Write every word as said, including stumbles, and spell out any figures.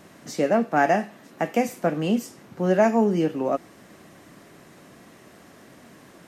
del pare, aquest permís podrà gaudir-lo